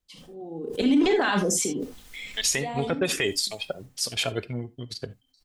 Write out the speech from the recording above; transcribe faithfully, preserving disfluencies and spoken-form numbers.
tipo, eliminável, assim. Sem aí... nunca ter feito, só achava, só achava que não, não sei.